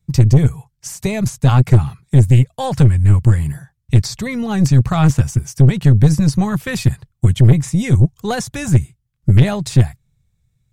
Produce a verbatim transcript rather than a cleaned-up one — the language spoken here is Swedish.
to do. Stamps dot com is the ultimate no-brainer. It streamlines your processes to make your business more efficient, which makes you less busy. Mail check.